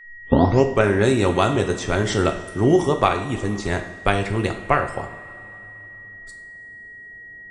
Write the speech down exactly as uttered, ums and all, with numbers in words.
说本人也完美的诠释了如何把一分钱掰成两半花。